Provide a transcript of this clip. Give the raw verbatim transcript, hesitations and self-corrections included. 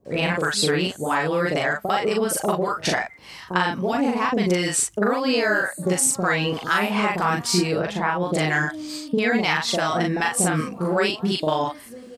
anniversary while we were there, but it was a work trip. Um, what had happened is earlier this spring, I had gone to a travel dinner here in Nashville and met some great people